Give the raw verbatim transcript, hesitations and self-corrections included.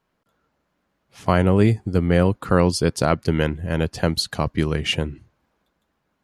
Finally, the male curls its abdomen and attempts copulation.